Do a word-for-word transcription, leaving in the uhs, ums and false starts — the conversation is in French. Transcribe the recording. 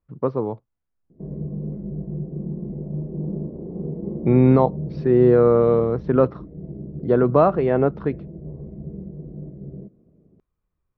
Je peux pas savoir. Non, c'est euh, c'est l'autre. Il y a le bar et il y a un autre truc.